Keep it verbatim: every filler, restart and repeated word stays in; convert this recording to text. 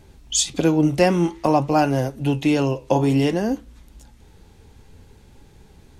Si preguntem a la Plana d'Utiel o Villena...